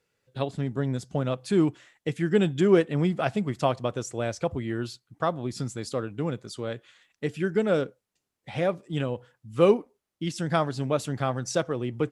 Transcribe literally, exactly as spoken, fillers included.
helps me bring this point up too. If you're going to do it, and we've, I think we've talked about this the last couple of years, probably since they started doing it this way. If you're going to have, you know, vote Eastern Conference and Western Conference separately, but